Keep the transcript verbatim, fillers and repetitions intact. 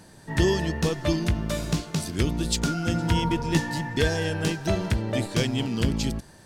ладонью паду, звездочку на небе для тебя я найду, дыханием ночи